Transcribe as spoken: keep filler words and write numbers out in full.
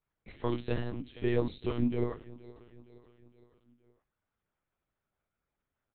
Frozen fails to endure.